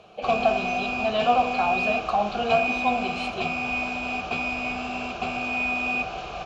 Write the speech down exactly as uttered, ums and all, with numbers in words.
I contadini nelle loro cause contro i latifondisti.